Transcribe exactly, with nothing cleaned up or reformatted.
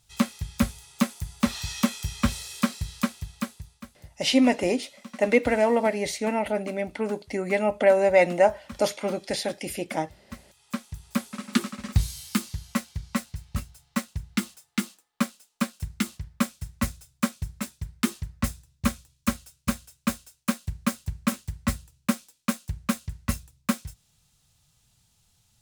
Així mateix, també preveu la variació en el rendiment productiu i en el preu de venda dels productes certificats.